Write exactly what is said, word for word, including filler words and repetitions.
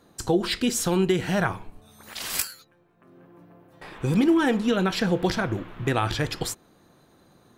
Zkoušky sondy Hera. V minulém díle našeho pořadu byla řeč o